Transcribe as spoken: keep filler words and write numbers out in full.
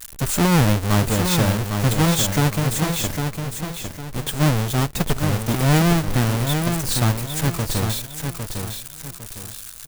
The flooring of my dear show has one striking feature. Its walls are typical of the early builds of the psychic faculties.